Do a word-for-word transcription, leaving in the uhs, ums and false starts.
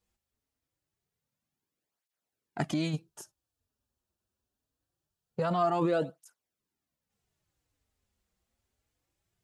اكيد. يا نهار ابيض.